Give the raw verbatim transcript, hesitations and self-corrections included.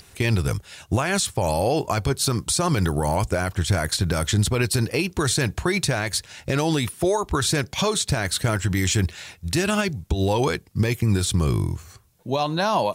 into them. Last fall, I put some some into Roth after-tax deductions, but it's an eight percent pre-tax and only four percent post-tax contribution. Did I blow it making this move? Well, no.